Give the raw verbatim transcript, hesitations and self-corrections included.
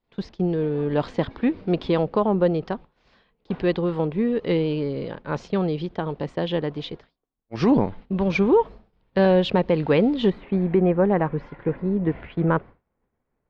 tout ce qui ne leur sert plus, mais qui est encore en bon état, qui peut être revendu, et ainsi on évite un passage à la déchetterie. Bonjour. Bonjour, euh, je m'appelle Gwen, je suis bénévole à la recyclerie depuis maintenant